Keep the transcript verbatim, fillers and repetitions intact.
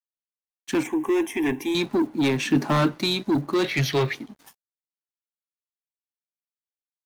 这出歌剧的第一部，也是他第一部歌剧作品。